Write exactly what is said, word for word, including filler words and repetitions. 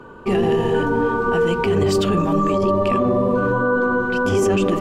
Euh, avec un instrument de musique. Le tissage de